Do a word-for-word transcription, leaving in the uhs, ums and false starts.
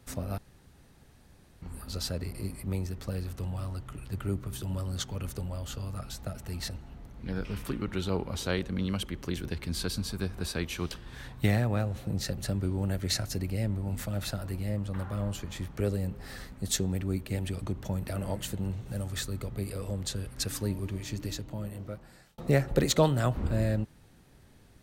For that. As I said, it, it means the players have done well, the, the group have done well, and the squad have done well. So that's that's decent. Yeah, the, the Fleetwood result aside, I mean, you must be pleased with the consistency the, the side showed. Yeah, well, in September we won every Saturday game. We won five Saturday games on the bounce, which is brilliant. The two midweek games, we got a good point down at Oxford, and then obviously got beat at home to, to Fleetwood, which is disappointing. But yeah, but it's gone now. Um,